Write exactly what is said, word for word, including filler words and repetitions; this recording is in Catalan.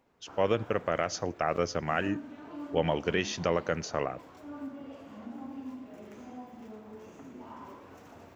Es poden preparar saltades amb all o amb el greix de la cansalada.